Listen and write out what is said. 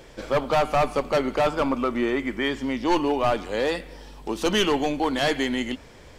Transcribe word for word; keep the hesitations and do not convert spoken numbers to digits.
सबका साथ सबका विकास का मतलब ये है कि देश में जो लोग आज है वो सभी लोगों को न्याय देने के लिए